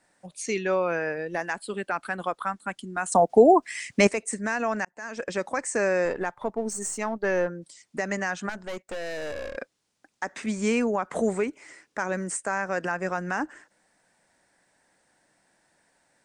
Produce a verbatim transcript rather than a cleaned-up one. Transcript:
Tu sais, là, euh, la nature est en train de reprendre tranquillement son cours. Mais effectivement, là, on attend. Je, je crois que ce, la proposition de, d'aménagement devait être euh, appuyée ou approuvée par le ministère de l'Environnement.